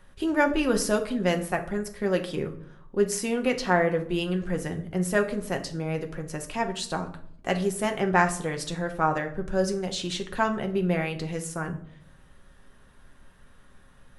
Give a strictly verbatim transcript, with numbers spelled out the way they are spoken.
King Grumpy was so convinced that Prince Curlicue would soon get tired of being in prison and so consent to marry the Princess Cabbage Stalk, that he sent ambassadors to her father proposing that she should come and be married to his son.